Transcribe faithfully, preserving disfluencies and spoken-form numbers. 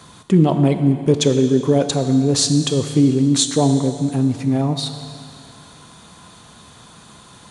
Do not make me bitterly regret having listened to a feeling stronger than anything else.